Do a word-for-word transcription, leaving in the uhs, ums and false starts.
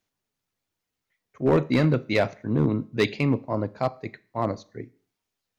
Toward the end of the afternoon they came upon a Coptic monastery.